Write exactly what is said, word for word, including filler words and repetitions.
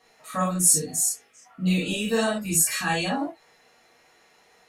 provinces: Nueva Vizcaya,